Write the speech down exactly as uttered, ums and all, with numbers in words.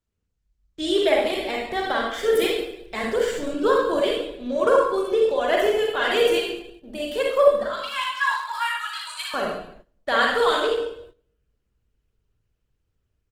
টি ব্যাগের একটা বাক্স যে এত সুন্দর করে মোড়কবন্দি করা যেতে পারে যে দেখে খুব দামি একটা উপহার বলে মনে হয়। তা তো আমি